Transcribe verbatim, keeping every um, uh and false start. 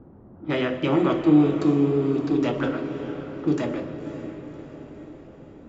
Yeah, yeah. That one got two two two tablet, right? Two tablet.